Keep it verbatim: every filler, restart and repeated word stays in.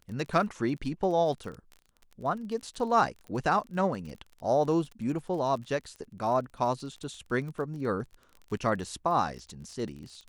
In the country, people alter. One gets to like, without knowing it, all those beautiful objects that God causes to spring from the earth, which are despised in cities.